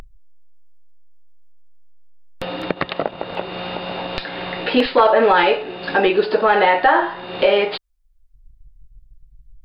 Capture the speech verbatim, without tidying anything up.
Peace, love, and light. A me gusta planeta. It's